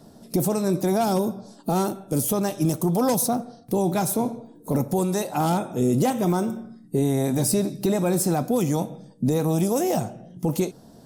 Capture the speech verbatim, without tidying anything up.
que fueron entregados a personas inescrupulosas. En todo caso, corresponde a eh, Yacaman eh, decir qué le parece el apoyo de Rodrigo Díaz, porque